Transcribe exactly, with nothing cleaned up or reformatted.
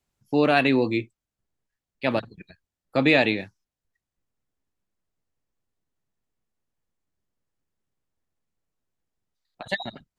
Four आ रही होगी। क्या बात कर रहा है? कभी आ रही है? अच्छा।